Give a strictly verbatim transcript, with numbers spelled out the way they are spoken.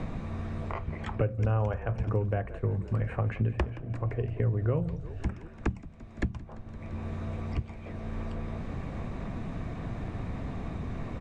But now I have to go back to my function definition. Okay, here we go.